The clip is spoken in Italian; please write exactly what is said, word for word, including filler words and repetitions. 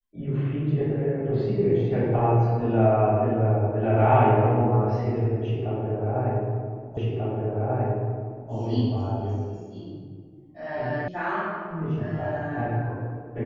Gli uffici è possibile che ci sia il palazzo della della della Rai a Roma, la sede principale della Rai principale della Rai, o mi Sì, sì, sbaglio? sì, sì. Mh. Eh, città, Quindi ci sta, eh, ecco.